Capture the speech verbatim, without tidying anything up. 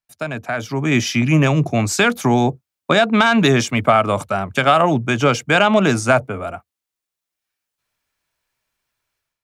رفتن تجربه شیرین اون کنسرت رو باید من بهش میپرداختم که قرار بود به جاش برم و لذت ببرم.